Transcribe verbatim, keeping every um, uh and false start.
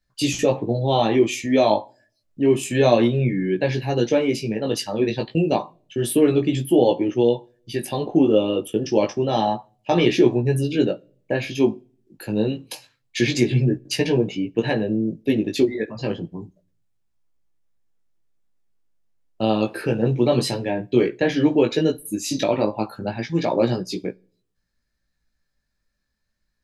既需要普通话，又需要又需要英语，但是它的专业性没那么强，有点像通岗，就是所有人都可以去做，比如说一些仓库的存储啊、出纳啊，他们也是有工签资质的，但是就可能只是解决你的签证问题，不太能对你的就业方向有什么帮助。呃，可能不那么相干，对，但是如果真的仔细找找的话，可能还是会找到这样的机会。